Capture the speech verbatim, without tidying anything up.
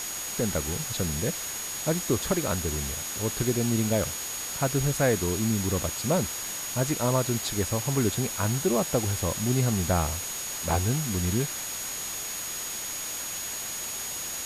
된다고 하셨는데 아직도 처리가 안 되고 있네요. 어떻게 된 일인가요? 카드 회사에도 이미 물어봤지만 아직 아마존 측에서 환불 요청이 안 들어왔다고 해서 문의합니다. 라는 문의를